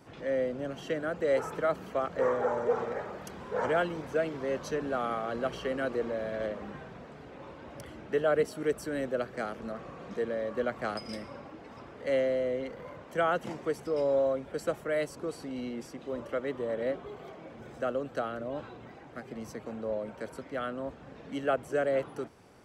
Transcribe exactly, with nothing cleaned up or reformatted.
Eh, nella scena a destra fa, eh, realizza invece la, la scena delle, della resurrezione della carne, delle, della carne. Eh, tra l'altro in questo, in questo affresco si, si può intravedere da lontano, anche in secondo, in terzo piano, il lazzaretto